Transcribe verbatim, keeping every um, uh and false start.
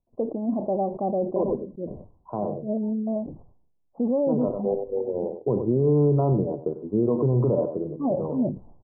的に働かれてる。そうですね。はい。えー、すごいですね。なんかもう、もう十何年やってる、じゅうろくねんくらいやってるんですけど、はいはい、